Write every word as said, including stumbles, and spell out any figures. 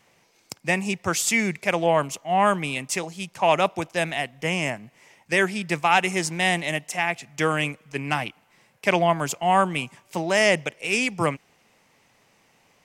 Then he pursued Chedorlaomer's army until he caught up with them at Dan. There he divided his men and attacked during the night. Chedorlaomer's army fled, but Abram